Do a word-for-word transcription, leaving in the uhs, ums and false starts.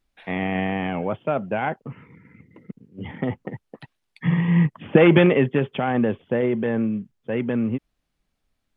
And what's up, Doc? Saban is just trying to Saban, Saban,